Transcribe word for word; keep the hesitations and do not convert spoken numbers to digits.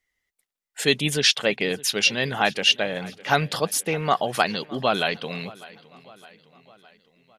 Für diese Strecke zwischen den Haltestellen kann trotzdem auf eine Oberleitung